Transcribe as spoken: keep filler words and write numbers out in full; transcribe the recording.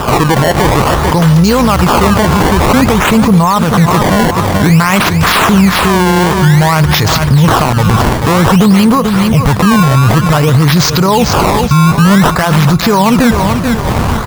com mil novecentos e sessenta e cinco novas infecções e mais cinco mortes no sábado. Hoje, domingo, um pouquinho menos. Vitória registrou menos casos do que ontem.